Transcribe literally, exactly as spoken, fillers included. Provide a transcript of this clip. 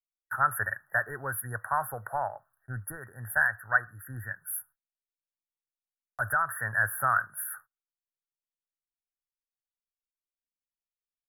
confident that it was the Apostle Paul who did, in fact, write Ephesians. Adoption as sons.